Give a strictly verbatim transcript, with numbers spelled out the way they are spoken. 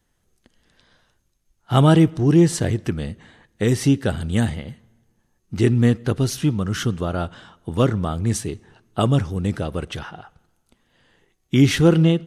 हमारे पूरे साहित्य में ऐसी कहानियां हैं जिनमें तपस्वी मनुष्यों द्वारा वर मांगने से अमर होने का वर चाहा। ईश्वर ने